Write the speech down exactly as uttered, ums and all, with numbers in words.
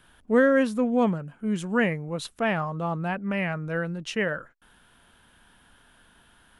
Where is the woman whose ring was found on that man there in the chair?"